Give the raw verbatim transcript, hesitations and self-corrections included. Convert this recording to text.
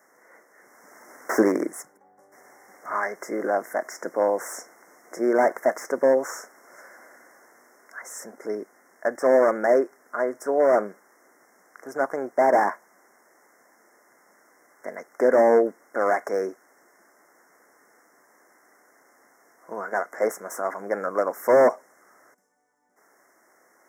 Please. I do love vegetables. Do you like vegetables? I simply adore them, mate. I adore them. There's nothing better than a good old brekkie. Oh, I gotta pace myself. I'm getting a little full.